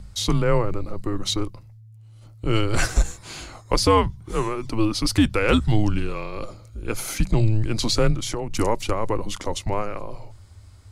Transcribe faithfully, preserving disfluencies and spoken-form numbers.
så laver jeg den her burger selv. Øh, og så, du ved, så skete der alt muligt, og jeg fik nogle interessante, sjove jobs. Jeg arbejder hos Claus Meyer, og